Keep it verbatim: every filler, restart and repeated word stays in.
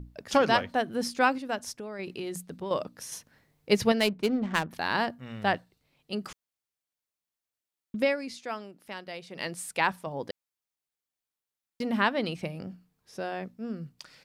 Totally. That, that the structure of that story is the books. It's when they didn't have that, mm. that inc- very strong foundation and scaffolding. Didn't have anything. So, mm.